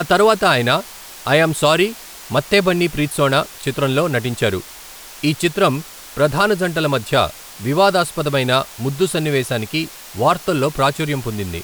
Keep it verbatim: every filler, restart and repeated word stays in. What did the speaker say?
ఆ తర్వాత ఆయన ఐ యామ్ సారీ, మత్తే బన్నీ ప్రీత్సోనా చిత్రంలో నటించారు. ఈ చిత్రం ప్రధాన జంటల మధ్య వివాదాస్పదమైన ముద్దు సన్నివేశానికి వార్తల్లో ప్రాచుర్యం పొందింది.